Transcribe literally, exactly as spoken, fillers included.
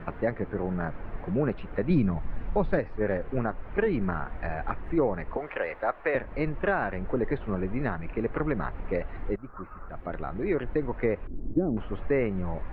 anche per un comune cittadino, possa essere una prima eh, azione concreta per entrare in quelle che sono le dinamiche e le problematiche eh, di cui si sta parlando. Io ritengo che già un sostegno